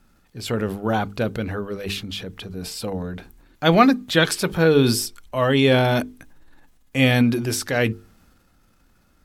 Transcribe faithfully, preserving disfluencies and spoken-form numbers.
is sort of wrapped up in her relationship to this sword. I want to juxtapose Arya and this guy